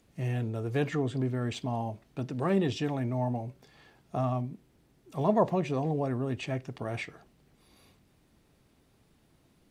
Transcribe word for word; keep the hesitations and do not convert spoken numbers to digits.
and uh, the ventricle is going to be very small, but the brain is generally normal. Um, a lumbar puncture is the only way to really check the pressure.